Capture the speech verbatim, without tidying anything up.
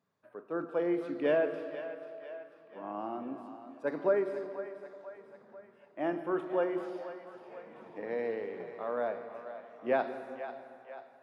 For third place, you get bronze. Second place? And first place? Hey, all right. Yes.